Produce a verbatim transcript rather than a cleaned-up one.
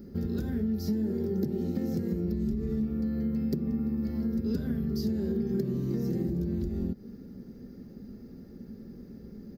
Learn to breathe in you. Learn to breathe in you.